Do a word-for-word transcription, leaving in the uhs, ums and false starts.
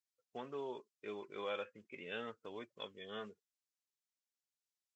quando eu, eu era assim criança, oito, nove anos,